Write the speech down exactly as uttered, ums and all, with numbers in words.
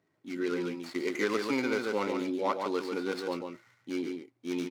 You really need to. If you're listening to this one and you want to listen to this one, you you need